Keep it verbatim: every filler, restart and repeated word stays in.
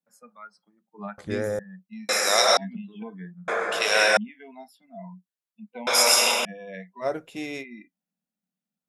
essa base curricular que é dentro do governo, a nível nacional. Então, é claro que